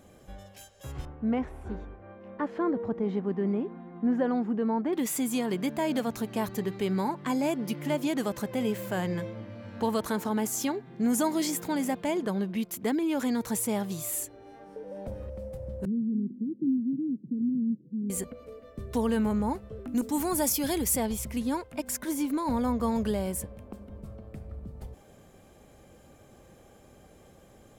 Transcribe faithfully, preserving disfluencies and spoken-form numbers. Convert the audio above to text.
Merci. Afin de protéger vos données, nous allons vous demander de saisir les détails de votre carte de paiement à l'aide du clavier de votre téléphone. Pour votre information, nous enregistrons les appels dans le but d'améliorer notre service. Pour le moment, nous pouvons assurer le service client exclusivement en langue anglaise.